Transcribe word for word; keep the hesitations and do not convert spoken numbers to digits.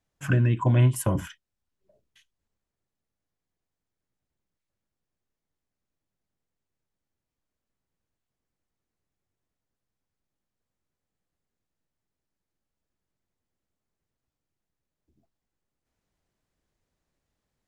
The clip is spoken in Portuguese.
sofrendo aí como a gente sofre.